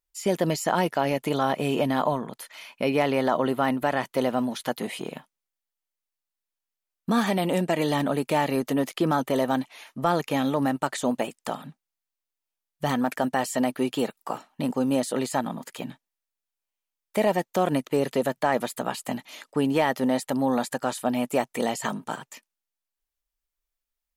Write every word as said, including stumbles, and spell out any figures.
Sieltä, missä aikaa ja tilaa ei enää ollut, ja jäljellä oli vain värähtelevä musta tyhjiö. Maa hänen ympärillään oli kääriytynyt kimaltelevan, valkean lumen paksuun peittoon. Vähän matkan päässä näkyi kirkko, niin kuin mies oli sanonutkin. Terävät tornit piirtyivät taivasta vasten, kuin jäätyneestä mullasta kasvaneet jättiläishampaat.